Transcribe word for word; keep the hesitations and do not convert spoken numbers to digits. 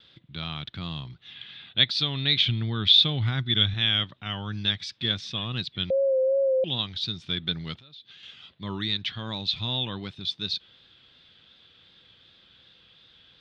dot com. X-Zone Nation, we're so happy to have our next guests on. It's been long since they've been with us. Marie and Charles Hall are with us this